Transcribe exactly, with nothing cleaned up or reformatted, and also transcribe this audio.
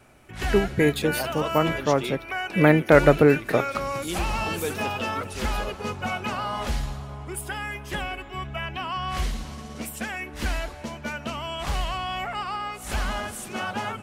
Two pages for one project meant a double truck.